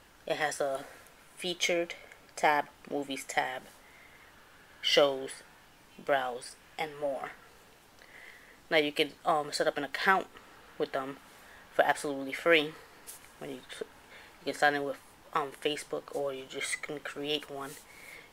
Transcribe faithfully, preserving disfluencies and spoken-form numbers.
It has a featured tab, movies tab, shows, browse, and more. Now you can um, set up an account with them for absolutely free. When you, you can sign in with um, Facebook, or you just can create one.